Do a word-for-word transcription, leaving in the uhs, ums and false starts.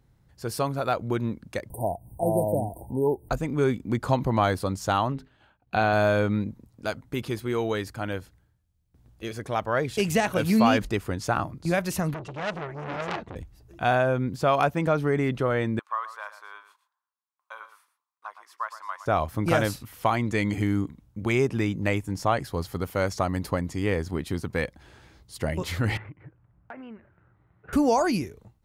So songs like that wouldn't get cut. I get that. We'll, I think we we compromised on sound, um, like because we always kind of it was a collaboration. Exactly. Of you five need, different sounds. You have to sound good together. You know? Exactly. Um, so I think I was really enjoying the process of of like expressing myself and kind yes. of finding who weirdly Nathan Sykes was for the first time in twenty years, which was a bit strange. Well, I mean, who are you?